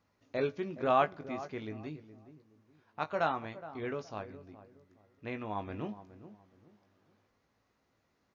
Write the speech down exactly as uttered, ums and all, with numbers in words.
ఎల్ఫిన్ గ్రాట్కు తీసుకెళ్ళింది. అక్కడ ఆమె ఏడవసాగింది. నేను ఆమెను